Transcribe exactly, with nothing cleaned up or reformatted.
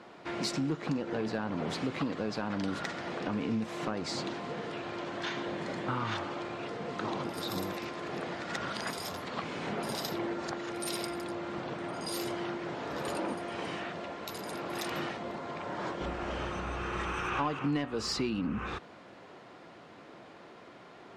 It's looking at those animals, looking at those animals, I mean, in the face. Oh, God, it was horrible. I've never seen